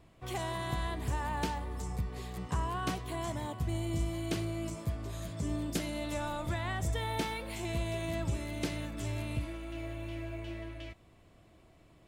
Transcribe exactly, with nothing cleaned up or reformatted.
Can't hide, I cannot be until you're resting here with me.